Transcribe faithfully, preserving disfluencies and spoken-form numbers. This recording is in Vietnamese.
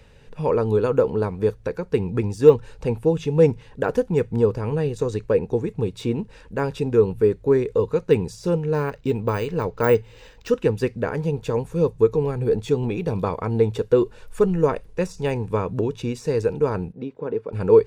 Họ là người lao động làm việc tại các tỉnh Bình Dương, Thành phố Hồ Chí Minh đã thất nghiệp nhiều tháng nay do dịch bệnh covid mười chín, đang trên đường về quê ở các tỉnh Sơn La, Yên Bái, Lào Cai. Chốt kiểm dịch đã nhanh chóng phối hợp với Công an huyện Chương Mỹ đảm bảo an ninh trật tự, phân loại, test nhanh và bố trí xe dẫn đoàn đi qua địa phận Hà Nội